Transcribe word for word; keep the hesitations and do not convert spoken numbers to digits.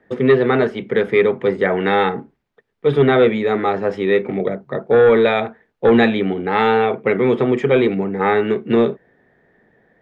Los fines de semana sí prefiero pues ya una, pues una bebida más así de como la Coca-Cola o una limonada. Por ejemplo, me gusta mucho la limonada. No, no,